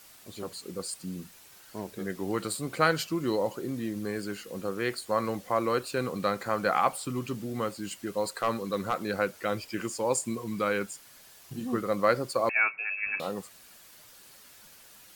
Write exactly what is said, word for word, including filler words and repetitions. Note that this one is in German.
Also ich habe es über Steam okay. mir geholt. Das ist ein kleines Studio, auch indie-mäßig unterwegs, waren nur ein paar Leutchen und dann kam der absolute Boom, als dieses Spiel rauskam und dann hatten die halt gar nicht die Ressourcen, um da jetzt wie cool dran weiterzuarbeiten. Ja.